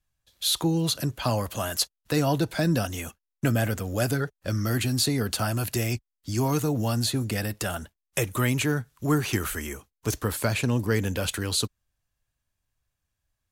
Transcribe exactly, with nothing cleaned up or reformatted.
Schools and power plants, they all depend on you. No matter the weather, emergency, or time of day, you're the ones who get it done. At Grainger, we're here for you with professional-grade industrial support.